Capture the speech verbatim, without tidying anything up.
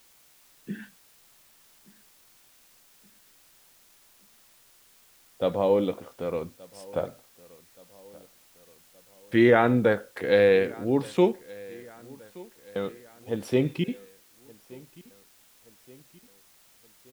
طب هقول لك اختيارات، استنى. في عندك آه وورسو، آه، هلسنكي،